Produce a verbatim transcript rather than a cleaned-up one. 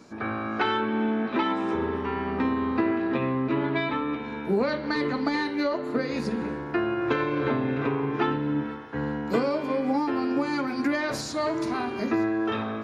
What make a man go crazy? Of a woman wearing dress so tight.